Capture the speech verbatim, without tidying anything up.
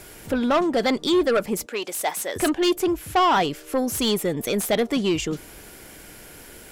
for longer than either of his predecessors, completing five full seasons instead of the usual